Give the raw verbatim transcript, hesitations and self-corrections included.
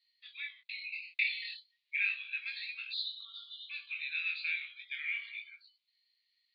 Grado, la máxima cinco son todas coordenadas aerometeorológicas.